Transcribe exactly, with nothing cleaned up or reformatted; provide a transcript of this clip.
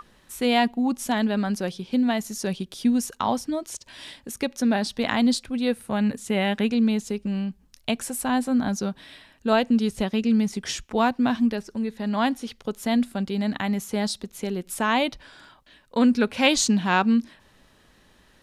sehr gut sein, wenn man solche Hinweise, solche Cues ausnutzt. Es gibt zum Beispiel eine Studie von sehr regelmäßigen Exercisern, also Leuten, die sehr regelmäßig Sport machen, dass ungefähr neunzig Prozent von denen eine sehr spezielle Zeit und Location haben,